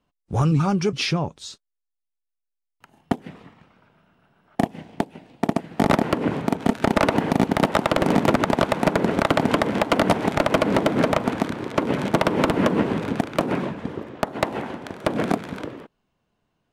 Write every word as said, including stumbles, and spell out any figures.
one hundred shots.